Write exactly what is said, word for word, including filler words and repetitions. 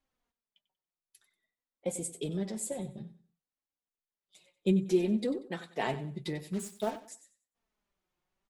Es ist immer dasselbe. Indem du nach deinem Bedürfnis fragst,